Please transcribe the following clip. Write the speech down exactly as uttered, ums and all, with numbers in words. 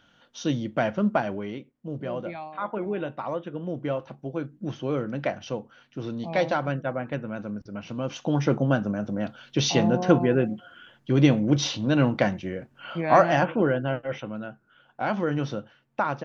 是以百分百为目标的，目标他会为了达到这个目标，他不会顾所有人的感受，就是你该加班加班，该怎么样怎么样怎么样，什么公事公办怎么样怎么样，就显得特别的有点无情的那种感觉。而 F 人呢是什么呢？F 人就是大家